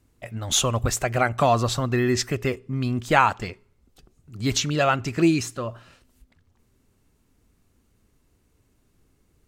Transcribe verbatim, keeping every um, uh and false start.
eh, non sono questa gran cosa, sono delle discrete minchiate. diecimila avanti Cristo.